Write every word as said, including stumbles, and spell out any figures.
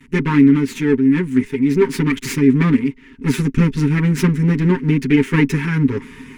They're buying the most durable in everything is not so much to save money as for the purpose of having something they do not need to be afraid to handle.